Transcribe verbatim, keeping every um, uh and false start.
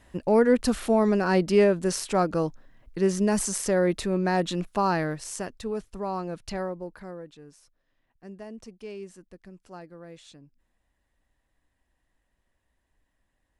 In order to form an idea of this struggle, it is necessary to imagine fire set to a throng of terrible courages, and then to gaze at the conflagration.